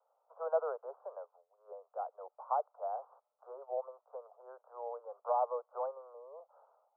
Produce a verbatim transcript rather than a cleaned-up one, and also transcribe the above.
to another edition of We Ain't Got No Podcast. Jay Wilmington here, Julie and Bravo joining me.